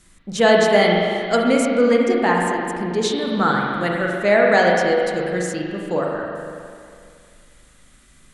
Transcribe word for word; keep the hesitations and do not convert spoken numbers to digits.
Judge, then, of Miss Belinda Bassett's condition of mind when her fair relative took her seat before her.